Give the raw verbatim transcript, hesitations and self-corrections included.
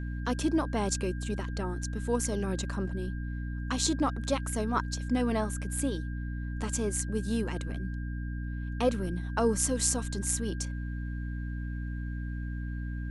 I could not bear to go through that dance before so large a company. I should not object so much if no one else could see. That is, with you, Edwin. Edwin, oh, so soft and sweet.